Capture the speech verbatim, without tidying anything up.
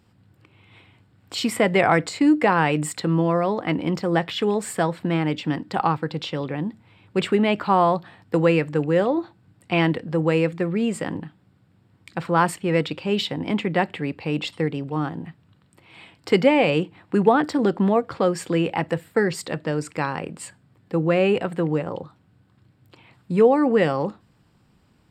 She said there are two guides to moral and intellectual self-management to offer to children, which we may call the way of the will and the way of the reason. A Philosophy of Education, Introductory, page thirty-one. Today, we want to look more closely at the first of those guides, the way of the will. Your will,